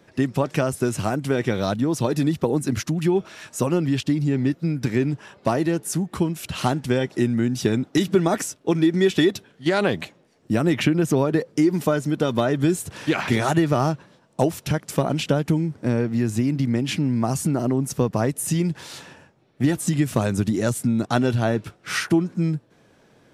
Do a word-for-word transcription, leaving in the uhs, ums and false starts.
dem Podcast des Handwerkerradios. Heute nicht bei uns im Studio, sondern wir stehen hier mittendrin bei der Zukunft Handwerk in München. Ich bin Max und neben mir steht Jannik. Jannik, schön, dass du heute ebenfalls mit dabei bist. Ja. Gerade war Auftaktveranstaltung. Wir sehen die Menschenmassen an uns vorbeiziehen. Wie hat es dir gefallen, so die ersten anderthalb Stunden?